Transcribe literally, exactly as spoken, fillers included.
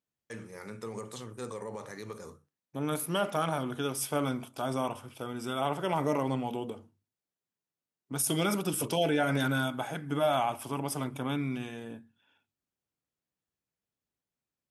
حلو، يعني انت لو مجربتهاش قبل كده جربها هتعجبك قوي. انا سمعت عنها قبل كده، بس فعلا كنت عايز اعرف بتعمل ازاي. على فكره انا هجرب انا الموضوع ده. بس بمناسبه طب الفطار، يعني انا بحب بقى على الفطار مثلا كمان، آه،